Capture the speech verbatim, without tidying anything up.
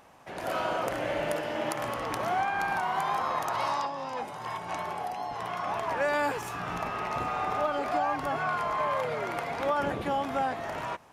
Yes! What a comeback! What a comeback!